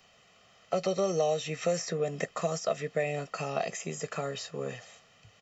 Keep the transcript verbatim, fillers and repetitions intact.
A total loss refers to when the cost of repairing A car exceeds the car's worth.